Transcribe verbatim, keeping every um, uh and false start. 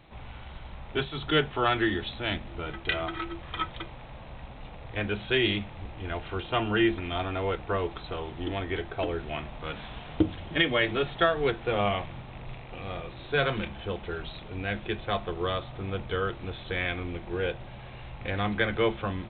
This is good for under your sink, but uh, and to see, you know, for some reason, I don't know what broke, so you want to get a colored one. But anyway, let's start with uh, uh, sediment filters, and that gets out the rust and the dirt and the sand and the grit. And I'm going to go from